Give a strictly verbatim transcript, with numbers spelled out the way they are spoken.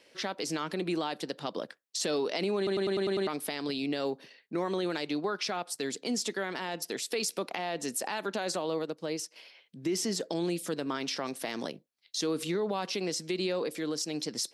workshop is not going to be live to the public. So anyone in the Strong family, you know, normally when I do workshops, there's Instagram ads, there's Facebook ads, it's advertised all over the place. This is only for the Mind Strong family. So if you're watching this video, if you're listening to this